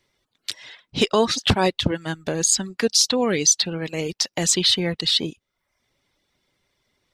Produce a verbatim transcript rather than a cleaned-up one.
He also tried to remember some good stories to relate as he sheared the sheep.